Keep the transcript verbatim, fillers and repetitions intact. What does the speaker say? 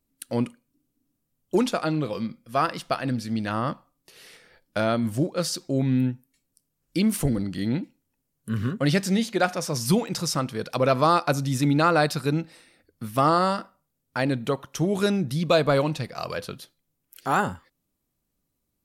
Und unter anderem war ich bei einem Seminar, ähm, wo es um Impfungen ging. Mhm. Und ich hätte nicht gedacht, dass das so interessant wird. Aber da war, also die Seminarleiterin war eine Doktorin, die bei BioNTech arbeitet. Ah.